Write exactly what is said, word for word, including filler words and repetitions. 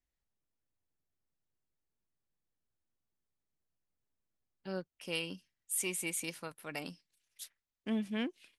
Ok, sí, sí, sí, fue por ahí. Ujú.